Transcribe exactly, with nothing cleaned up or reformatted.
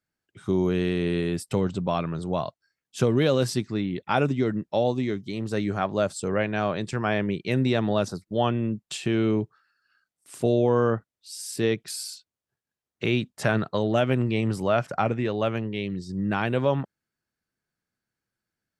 who is towards the bottom as well. So realistically, out of your all of your games that you have left, so right now Inter Miami in the M L S has one, two, four, six, eight, ten, eleven games left. Out of the eleven games, nine of them